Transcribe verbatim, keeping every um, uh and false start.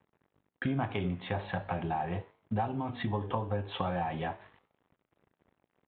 Prima che iniziasse a parlare, Dalmor si voltò verso Araya.